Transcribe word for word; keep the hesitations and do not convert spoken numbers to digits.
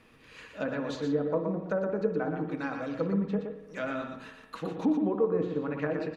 અને ઓસ્ટ્રેલિયા પગ મૂકતા હતા જે લાગ્યું કે ના વેલકમિંગ છે, ખૂબ ખૂબ મોટો દેશ છે મને ખ્યાલ છે.